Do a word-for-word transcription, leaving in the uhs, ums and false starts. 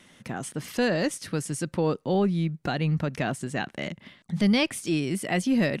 The first was to support all you budding podcasters out there. The next is, as you heard,